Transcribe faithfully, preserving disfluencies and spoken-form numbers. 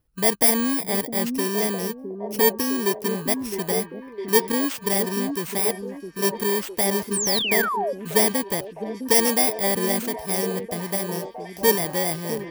برطانیہ اور آسٹریلیا میں چھوٹی لیکن بد شدہ لیپریس برادریوں کے ساتھ لیپریس تاریخی طور پر زیادہ تر کینیڈا اور ریاست ہائے متحدہ میں پھیلا گیا ہے۔